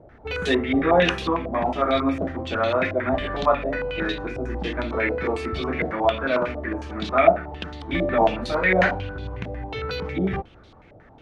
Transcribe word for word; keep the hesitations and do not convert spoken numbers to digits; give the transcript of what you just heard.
Seguido a esto, vamos a agarrar nuestra cucharada de carne de cacahuate, que de hecho esta se checan, trae trocitos de cacahuate de las que les comentaba, y lo vamos a agregar. Y